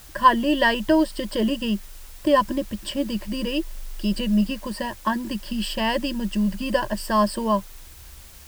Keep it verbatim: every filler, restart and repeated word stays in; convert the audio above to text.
खाली light house च चली गेई ते अपने पिच्छें दिखदी रेही की जे मिगी कुसै अनदिक्खी शैऽ दी मजूदगी दा ऐह्सास होआ।